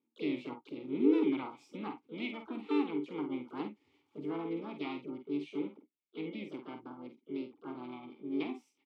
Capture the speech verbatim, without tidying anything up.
Képzeld ki, nem rossz. Na, még akkor három csomagunk van, hogy valami nagy elgyújtésunk. Én bízok abban, hogy még paralel lesz,